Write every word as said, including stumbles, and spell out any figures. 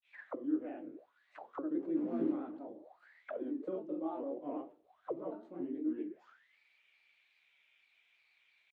of your head, perfectly horizontal, and then tilt the bottle up about twenty degrees.